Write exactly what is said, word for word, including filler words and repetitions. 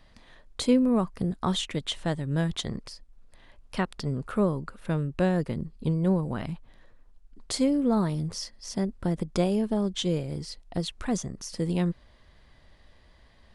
Two Moroccan ostrich feather merchants, Captain Krog from Bergen in Norway, two lions sent by the Dey of Algiers as presents to the Emperor.